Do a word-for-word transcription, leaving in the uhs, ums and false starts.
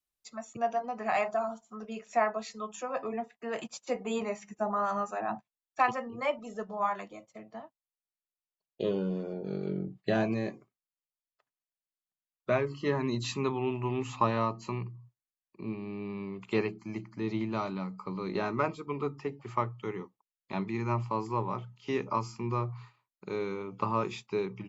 geçmesi nedeni nedir? Evde aslında bilgisayar başında oturuyor ve ölüm fikriyle iç içe değil eski zamana nazaran. Sence ne bizi bu hale getirdi? Ee, yani belki hani içinde bulunduğumuz hayatın ım, gereklilikleriyle alakalı. Yani bence bunda tek bir faktör yok. Yani birden fazla var ki aslında e, daha işte